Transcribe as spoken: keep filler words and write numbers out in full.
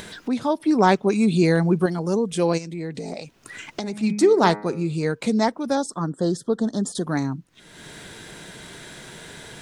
We hope you like what you hear and we bring a little joy into your day. And if you do like what you hear, connect with us on Facebook and Instagram.